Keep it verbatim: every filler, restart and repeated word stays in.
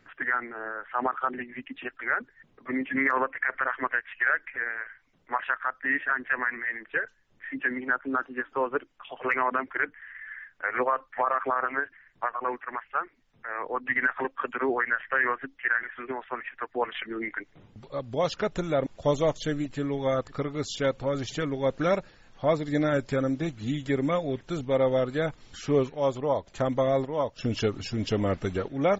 qilgan samarqandlik Viki qilgan. Buning uchun unga albatta katta rahmat aytish kerak. Mashaqqatli ish ancha menimcha. Shuncha mehnatning natijasida hozir xohlagan odam kirib, lug'at varaqlarini varaqlab o'tirmasdan oddiygina qilib qidiruv o'ynashda yozib kerakli so'zni osonlikcha topib olishi mumkin. Boshqa tillar, qozoqcha Viki lug'at, qirg'izcha, tojikcha lug'atlar hozirgina aytganimdek yigirma o'ttiz baravarga so'z ozroq, kambag'alroq shuncha shuncha martaga. Ular